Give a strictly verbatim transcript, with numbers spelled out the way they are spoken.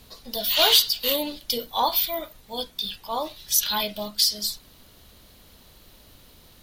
The first room to offer what they call skyboxes.